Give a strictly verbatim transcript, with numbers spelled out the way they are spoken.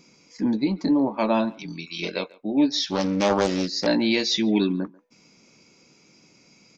Temdint n Wehran, Imilya Lakud s wannag adelsan i as-iwulmen.